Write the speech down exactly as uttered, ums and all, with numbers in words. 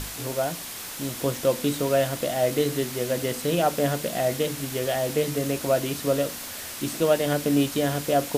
होगा, post office होगा, यहाँ पे एड्रेस दे दीजिएगा। जैसे ही आप यहाँ पे एड्रेस दीजिएगा, एड्रेस देने के बाद इस वाले इसके बाद यहाँ पे नीचे यहाँ पे आपको